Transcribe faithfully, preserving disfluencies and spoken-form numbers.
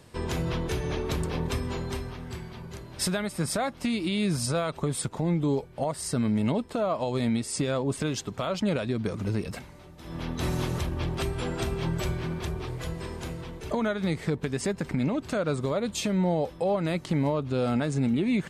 sedamnaest sati i za koju sekundu osam minuta. Ovo je emisija U središtu pažnje Radio Beograda jedan. U narednih pedesetak minuta razgovarat ćemo o nekim od najzanimljivijih